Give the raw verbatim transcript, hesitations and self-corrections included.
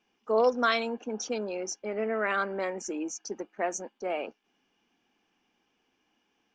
Gold mining continues in and around Menzies to the present day.